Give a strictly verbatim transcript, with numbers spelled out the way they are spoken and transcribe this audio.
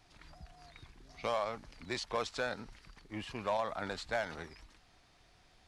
So this question you should all understand very